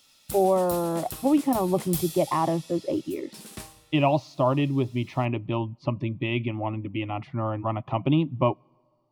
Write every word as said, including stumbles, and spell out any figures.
Or what were you kind of looking to get out of those eight years? It all started with me trying to build something big and wanting to be an entrepreneur and run a company. But